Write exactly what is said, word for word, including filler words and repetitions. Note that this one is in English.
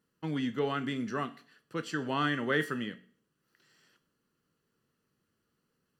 long will you go on being drunk? Put your wine away from you.